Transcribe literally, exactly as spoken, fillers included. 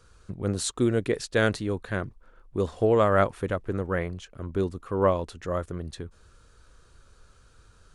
When the schooner gets down to your camp, we'll haul our outfit up in the range and build a corral to drive them into.